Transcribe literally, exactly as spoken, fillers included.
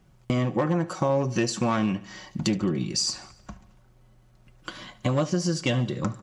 And we're going to call this one degrees. And what this is going to do